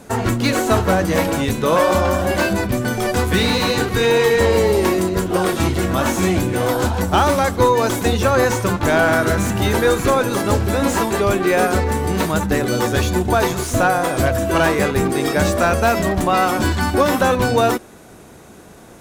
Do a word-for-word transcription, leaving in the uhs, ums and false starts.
Que saudade é que dói, viver longe de Maceió. Alagoas tem joias tão caras que meus olhos não cansam de olhar. Uma delas és tu, Pajuçara, praia linda engastada no mar. Quando a lua